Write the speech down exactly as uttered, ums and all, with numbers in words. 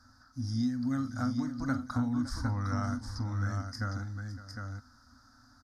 Yeah, well, uh, we put a call for uh, for make uh, make. Uh,